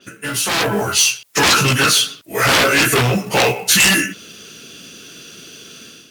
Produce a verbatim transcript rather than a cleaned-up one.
in Star Wars. George Lucas had a film called T